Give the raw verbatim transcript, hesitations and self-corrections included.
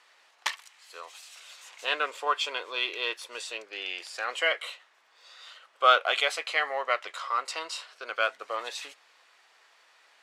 Still. And unfortunately, it's missing the soundtrack. But I guess I care more about the content than about the bonus feature.